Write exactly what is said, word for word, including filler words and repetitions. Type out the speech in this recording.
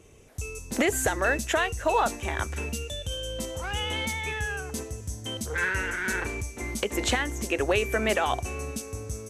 This summer, try Co-op Camp. It's a chance to get away from it all.